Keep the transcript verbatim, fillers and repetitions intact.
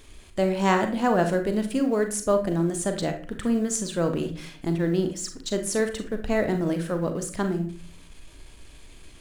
There had, however, been a few words spoken on the subject between Missus Roby and her niece, which had served to prepare Emily for what was coming.